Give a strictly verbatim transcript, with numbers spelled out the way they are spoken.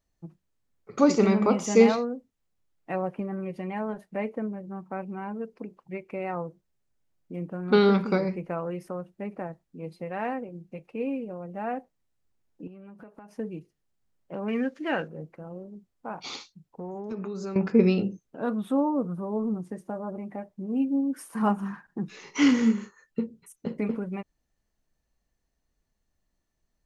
Pois Aqui na também minha pode ser. janela, ela aqui na minha janela espreita, mas não faz nada porque vê que é algo. E então não Hum, faz nada, ok. fica ali só a espreitar. E a cheirar, e não sei o quê, e a olhar, e nunca passa disso. Ali no telhado, aquela, pá, ficou, Abusa um bocadinho. abusou, abusou, não sei se estava a brincar comigo, se estava simplesmente